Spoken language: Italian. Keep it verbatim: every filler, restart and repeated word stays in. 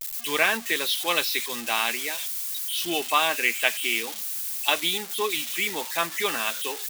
Durante la scuola secondaria, suo padre Takeo ha vinto il primo campionato